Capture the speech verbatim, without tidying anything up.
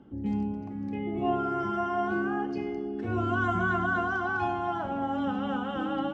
What God